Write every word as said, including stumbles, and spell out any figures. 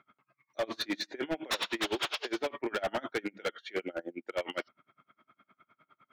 El sistema operatiu és el programa que interacciona entre el maquinari i el processor.